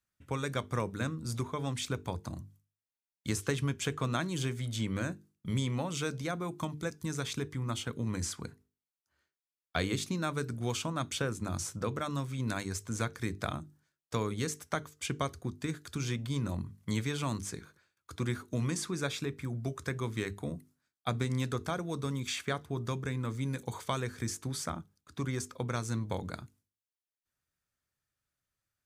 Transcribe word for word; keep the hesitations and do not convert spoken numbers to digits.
polega problem z duchową ślepotą. Jesteśmy przekonani, że widzimy, mimo że diabeł kompletnie zaślepił nasze umysły. A jeśli nawet głoszona przez nas dobra nowina jest zakryta, to jest tak w przypadku tych, którzy giną, niewierzących, których umysły zaślepił Bóg tego wieku, aby nie dotarło do nich światło dobrej nowiny o chwale Chrystusa, który jest obrazem Boga.